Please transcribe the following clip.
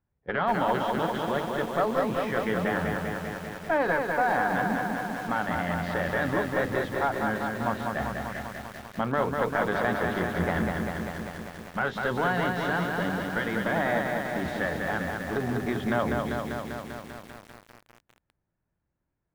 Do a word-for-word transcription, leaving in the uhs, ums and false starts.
It almost looks like the police shook it down. Hey, the fireman, Monahan said, and looked at his partner's mustache. Monroe took out his handkerchief again. Must have wanted something pretty bad, he said, and blew his nose.